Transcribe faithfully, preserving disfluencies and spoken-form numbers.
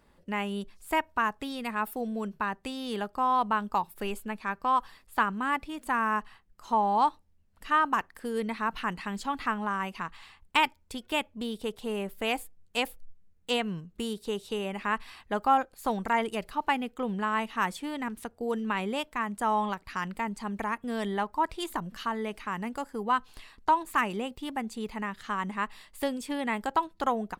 ในแซบปาร์ตี้นะคะฟูลมูนปาร์ตี้แล้วก็บางกอกเฟสนะคะก็สามารถที่จะขอค่าบัตรคืนนะคะผ่านทางช่องทาง ไลน์ ค่ะ แอท ทิกเก็ต บี เค เค เฟส เอฟ เอ็ม บี เค เค นะคะแล้วก็ส่งรายละเอียดเข้าไปในกลุ่ม ไลน์ ค่ะชื่อนามสกุลหมายเลขการจองหลักฐานการชำระเงินแล้วก็ที่สำคัญเลยค่ะนั่นก็คือว่าต้องใส่เลขที่บัญชีธนาคารนะคะซึ่งชื่อนั้นก็ต้องตรงกับ